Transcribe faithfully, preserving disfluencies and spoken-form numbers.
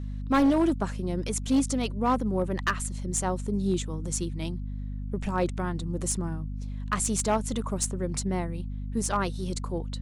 "My Lord of Buckingham is pleased to make rather more of an ass of himself than usual this evening," replied Brandon with a smile, as he started across the room to Mary, whose eye he had caught.